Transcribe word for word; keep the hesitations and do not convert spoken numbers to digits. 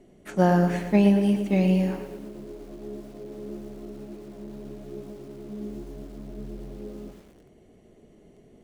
flow freely through you.